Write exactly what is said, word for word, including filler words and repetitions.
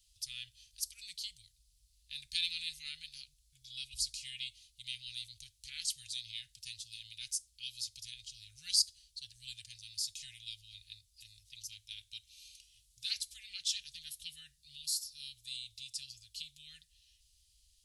time, let's put it in the keyboard. And depending on the environment, the level of security, you may want to even put passwords in here, potentially. I mean, that's obviously potentially a risk, so it really depends on the security level and, and, and things like that. But that's pretty much it. I think I've covered most of the details of the keyboard.